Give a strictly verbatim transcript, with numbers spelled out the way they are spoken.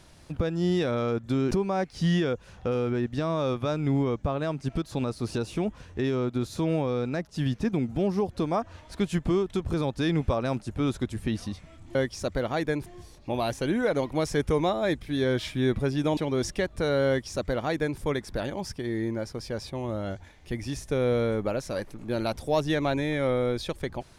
Compagnie euh, de Thomas qui euh, eh bien, euh, va nous parler un petit peu de son association et euh, de son euh, activité. Donc bonjour Thomas, est-ce que tu peux te présenter et nous parler un petit peu de ce que tu fais ici? euh, Qui s'appelle Ride. Bon bah salut, donc moi c'est Thomas et puis euh, je suis président de skate euh, qui s'appelle Ride and Fall Experience, qui est une association euh, qui existe, euh, bah là ça va être bien la troisième année euh, sur Fécamp.